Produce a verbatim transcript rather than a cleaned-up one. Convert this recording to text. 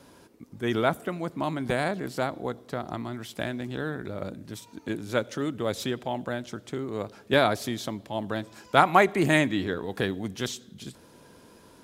They left him with mom and dad? Is that what uh, I'm understanding here? Uh, just, is that true? Do I see a palm branch or two? Uh, yeah, I see some palm branch. That might be handy here. Okay, we'll just... just